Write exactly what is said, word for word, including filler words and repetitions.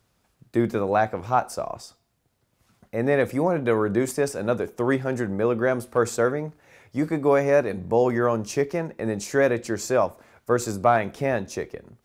due to the lack of hot sauce. And then if you wanted to reduce this another three hundred milligrams per serving, you could go ahead and boil your own chicken and then shred it yourself versus buying canned chicken.